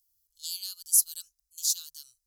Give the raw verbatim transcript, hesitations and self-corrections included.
ஏழாவது ஸ்வரம் நிஷாதம்.